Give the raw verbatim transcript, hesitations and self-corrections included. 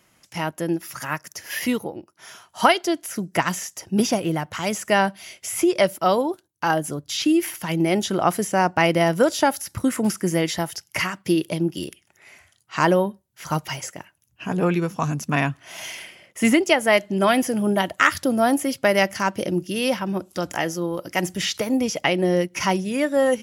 Expertin fragt Führung. Heute zu Gast Michaela Peisker, C F O, also Chief Financial Officer bei der Wirtschaftsprüfungsgesellschaft K P M G. Hallo, Frau Peisker. Hallo, liebe Frau Hansmeier. Sie sind ja seit neunzehnhundertachtundneunzig bei der K P M G, haben dort also ganz beständig eine Karriere